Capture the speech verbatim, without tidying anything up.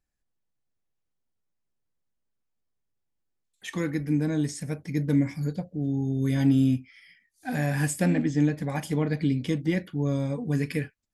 أشكرك جدا، ده أنا اللي استفدت جدا من حضرتك، ويعني آه، هستنى بإذن الله تبعت لي بردك اللينكات ديت و- وأذاكرها.